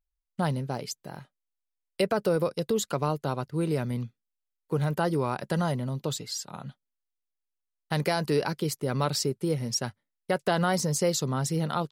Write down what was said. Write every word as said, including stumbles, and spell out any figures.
Nainen väistää. Epätoivo ja tuska valtaavat Williamin, kun hän tajuaa, että nainen on tosissaan. Hän kääntyy äkisti ja marssii tiehensä, jättää naisen seisomaan siihen